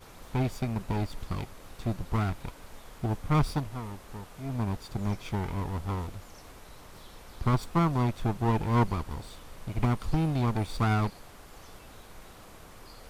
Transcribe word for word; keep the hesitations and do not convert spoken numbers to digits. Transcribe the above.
facing the base plate to the bracket. We'll press and hold for a few minutes to make sure it will hold. Press firmly to avoid air bubbles. You can now clean the other side